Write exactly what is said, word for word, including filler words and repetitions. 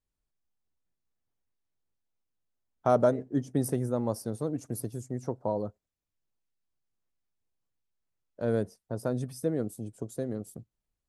Ha ben üç bin sekizden bahsediyorum sana. üç bin sekiz yüz çünkü çok pahalı. Evet. Ha, sen Jeep istemiyor musun? Jeep çok sevmiyor musun?